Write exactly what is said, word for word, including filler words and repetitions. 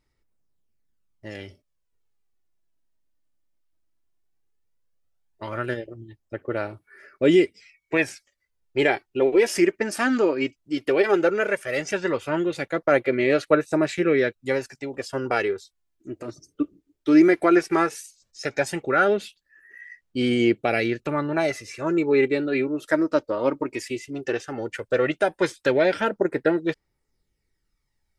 Ey, órale, órale, está curado. Oye, pues, mira, lo voy a seguir pensando y, y te voy a mandar unas referencias de los hongos acá para que me digas cuál está más chido. Ya, ya ves que te digo que son varios. Entonces, tú, tú dime cuáles más se te hacen curados y para ir tomando una decisión y voy a ir viendo y ir buscando tatuador porque sí, sí me interesa mucho. Pero ahorita, pues, te voy a dejar porque tengo que